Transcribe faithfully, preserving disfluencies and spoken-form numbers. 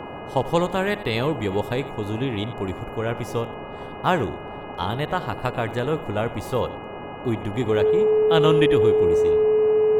সফলতাৰে তেওঁৰ ব্যৱসায়িক সঁজুলিৰ ঋণ পৰিশোধ কৰাৰ পিছত আৰু আন এটা শাখা কাৰ্যালয় খোলাৰ পিছত উদ্যোগীগৰাকী আনন্দিত হৈ পৰিছিল।